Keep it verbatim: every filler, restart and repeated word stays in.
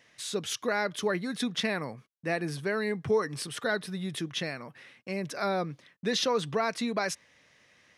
subscribe to our YouTube channel. That is very important. Subscribe to the YouTube channel. And um, this show is brought to you by